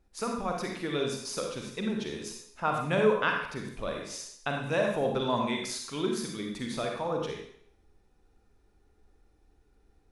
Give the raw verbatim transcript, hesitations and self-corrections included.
Some particulars, such as images, have no active place and therefore belong exclusively to psychology.